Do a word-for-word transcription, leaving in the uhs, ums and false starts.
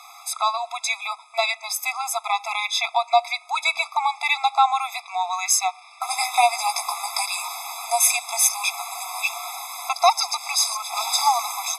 Скали у будівлю, навіть не встигли забрати речі, однак від будь-яких коментарів на камеру відмовилися. Ви не вправі давати коментарі. У нас є прес-служба. Звертайтесь до прес-служби, чого ви не хочете?